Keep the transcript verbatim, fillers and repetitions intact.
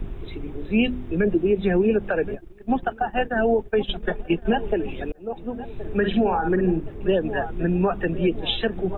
يزيد بمد به الجهوية للتربية. الملتقى هذا هو باش يتمثل يعني ناخذ مجموعة من من معتمدية الشركة